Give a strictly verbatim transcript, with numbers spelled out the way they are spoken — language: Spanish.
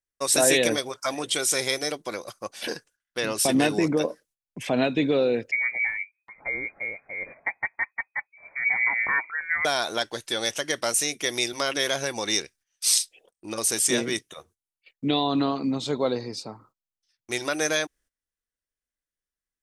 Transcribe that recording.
No sé Está si es que me bien. gusta mucho ese género, pero, pero sí me gusta. Fanático, fanático de... La, la cuestión esta que pasa y que mil maneras de morir. No sé si has Sí. visto. No, no, no sé cuál es esa. Mil maneras de